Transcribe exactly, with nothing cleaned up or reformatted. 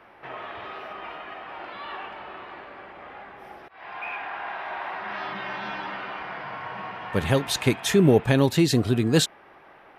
but helps kick two more penalties, including this